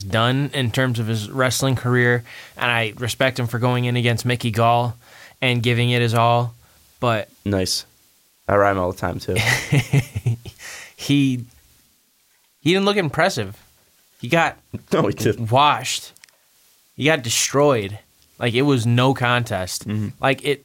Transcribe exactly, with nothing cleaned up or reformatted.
done in terms of his wrestling career, and I respect him for going in against Mickey Gall and giving it his all. But nice, I rhyme all the time too. he he didn't look impressive. He got no, he didn't. washed. He got destroyed. Like, it was no contest. Mm-hmm. Like, it